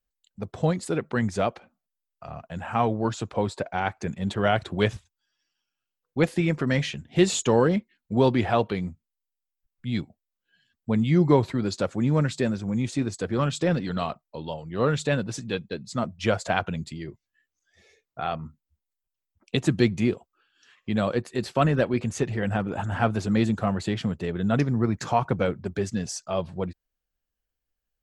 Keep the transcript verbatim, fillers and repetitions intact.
the points that it brings up uh, and how we're supposed to act and interact with with the information. His story will be helping you. When you go through this stuff, when you understand this, and when you see this stuff, you'll understand that you're not alone. You'll understand that this is that, that it's not just happening to you. Um, it's a big deal. You know, it's it's funny that we can sit here and have and have this amazing conversation with David and not even really talk about the business of what he's